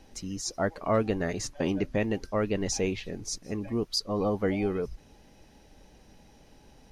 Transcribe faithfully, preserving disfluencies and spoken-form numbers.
These are organised by independent organisations and groups all over Europe.